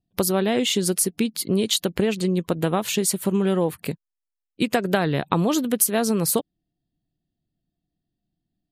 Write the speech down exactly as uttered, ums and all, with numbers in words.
позволяющий зацепить нечто прежде не поддававшееся формулировке и так далее. А может быть связано с